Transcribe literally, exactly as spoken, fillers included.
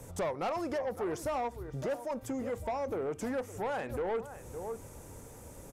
So not only get one for yourself, gift one to your father or to your friend or